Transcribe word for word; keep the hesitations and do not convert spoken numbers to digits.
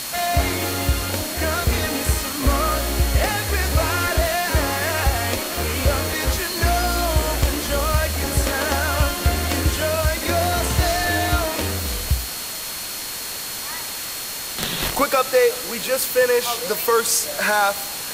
Quick update, we just finished the first half